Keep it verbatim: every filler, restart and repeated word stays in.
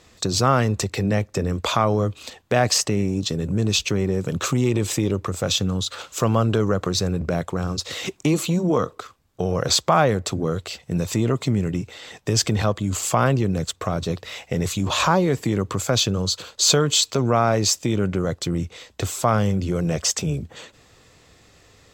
designed to connect and empower backstage and administrative and creative theater professionals from underrepresented backgrounds. If you work or aspire to work in the theater community, this can help you find your next project. And if you hire theater professionals, search the Rise Theater Directory to find your next team.